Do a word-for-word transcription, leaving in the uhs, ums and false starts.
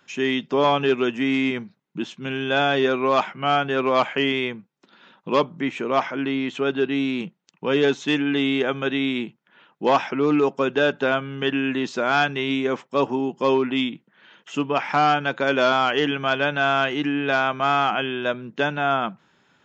الشيطان الرجيم. بسم الله الرحمن الرحيم. رب اشرح لي صدري ويسر لي أمري واحلل عقدة من لساني يفقه قولي. سبحانك لا علم لنا إلا ما علمتنا